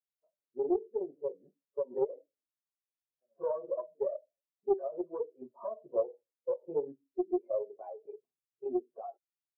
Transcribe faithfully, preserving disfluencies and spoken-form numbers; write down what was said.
releasing him from the throes of death, because it was impossible for him to be held by him. He is God.